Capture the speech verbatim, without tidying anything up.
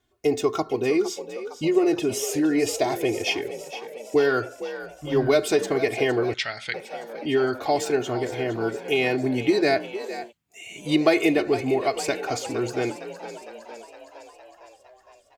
into a couple days, you run into a serious staffing issue where your website's going to get hammered with traffic, your call center's going to get hammered, and when you do that, you might end up with more upset customers than